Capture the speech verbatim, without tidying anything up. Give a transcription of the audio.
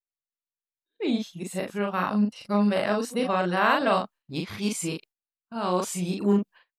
Oui, disse Flora, und ich komme aus der Valhalla. Ich risse. Oh, sie und